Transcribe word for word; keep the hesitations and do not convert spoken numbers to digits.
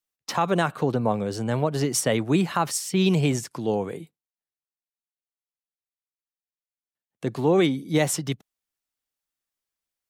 tabernacled among us. And then what does it say? We have seen his glory. The glory, yes, it depends